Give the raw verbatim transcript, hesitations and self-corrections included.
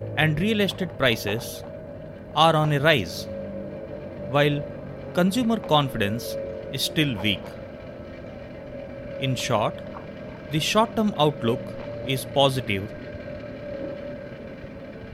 and real estate prices are on a rise, while consumer confidence is still weak. In short, the short-term outlook is positive